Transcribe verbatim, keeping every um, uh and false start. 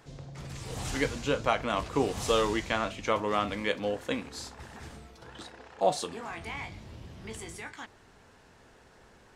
We get the jetpack now, cool. So we can actually travel around and get more things. Which is awesome. You are dead. Missus Zircon.